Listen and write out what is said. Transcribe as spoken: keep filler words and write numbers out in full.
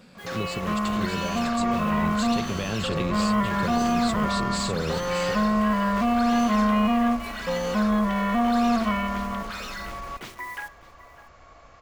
listeners to hear that and to take advantage of these incredible resources. So